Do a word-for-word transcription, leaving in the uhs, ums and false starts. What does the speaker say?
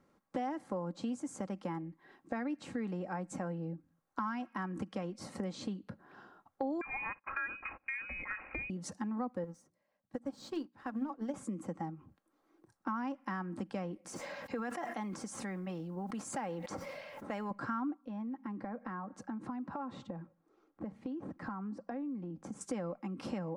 Therefore Jesus said again, "Very truly I tell you, I am the gate for the sheep. All thieves and robbers, but the sheep have not listened to them. I am the gate. Whoever enters through me will be saved. They will come in and go out and find pasture. The thief comes only to steal and kill